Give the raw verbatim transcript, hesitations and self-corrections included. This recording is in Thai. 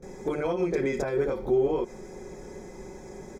กูนึกว่ามึงจะดีใจไปกับกู